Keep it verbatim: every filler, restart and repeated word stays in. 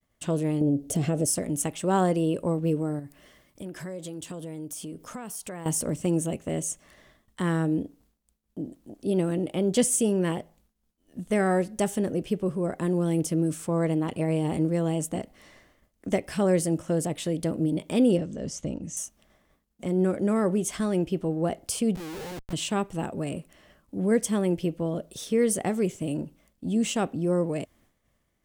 children to have a certain sexuality, or we were encouraging children to cross-dress or things like this. Um, you know, and, and just seeing that there are definitely people who are unwilling to move forward in that area and realize that that colors and clothes actually don't mean any of those things. And nor, nor are we telling people what to do to shop that way. We're telling people, here's everything. You shop your way.